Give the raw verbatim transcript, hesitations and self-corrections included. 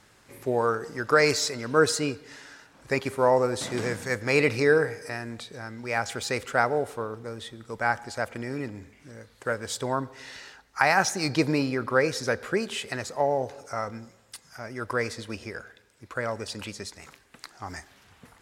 for your grace and your mercy. Thank you for all those who have, have made it here, and um, we ask for safe travel for those who go back this afternoon and uh, throughout the storm. I ask that you give me your grace as I preach, and it's all um, uh, your grace as we hear. We pray all this in Jesus' name. Amen.